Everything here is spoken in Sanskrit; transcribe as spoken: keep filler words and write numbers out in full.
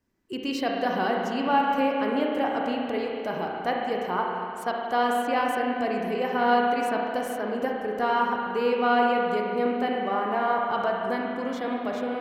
इति शब्दः जीवार्थे अन्यत्र अपि प्रयुक्तः तद् यथा सप्तास्यासन् परिधयः त्रिसप्तः समिधः कृताः देवा यद्यज्ञं तन्वाना अबध्नन् पुरुषं पशुम्